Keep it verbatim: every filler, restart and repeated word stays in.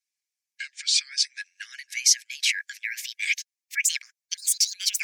emphasizing the non-invasive nature of neurofeedback. For example, an E C G measures the